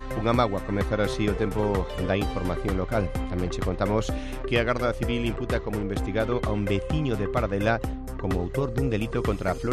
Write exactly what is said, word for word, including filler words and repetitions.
Unha mágoa comezar así o tempo da información local. Tamén che contamos que a Garda Civil imputa como investigado a un veciño de Paradela como autor dun delito contra a flora